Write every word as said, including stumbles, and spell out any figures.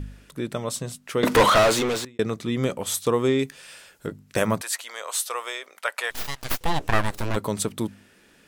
kdy tam vlastně člověk prochází mezi jednotlivými ostrovy, tematickými ostrovy, tak jak opravdu k tomhle konceptu